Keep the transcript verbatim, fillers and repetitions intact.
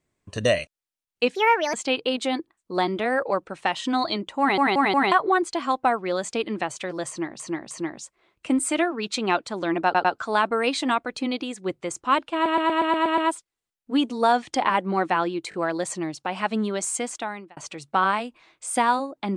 today. If you're a real estate agent, lender, or professional in Torrent that wants to help our real estate investor listeners, listeners, consider reaching out to learn about, about collaboration opportunities with this podcast. We'd love to add more value to our listeners by having you assist our investors buy, sell, and